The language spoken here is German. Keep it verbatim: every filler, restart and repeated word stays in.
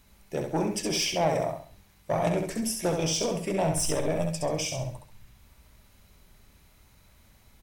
Der bunte Schleier war eine künstlerische und finanzielle Enttäuschung.